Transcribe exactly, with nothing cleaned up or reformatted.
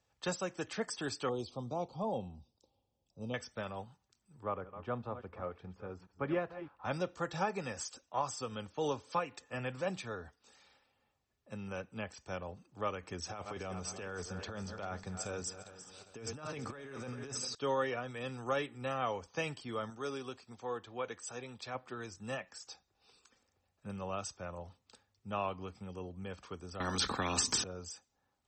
Just like the trickster stories from back home. In the next panel, Ruddock jumps off the couch and says, "But yet, I'm the protagonist, awesome and full of fight and adventure." In the next panel, Ruddock is halfway down the stairs and turns back and says, "There's nothing greater than this story I'm in right now. Thank you. I'm really looking forward to what exciting chapter is next." And in the last panel, Nog, looking a little miffed with his arms crossed, says,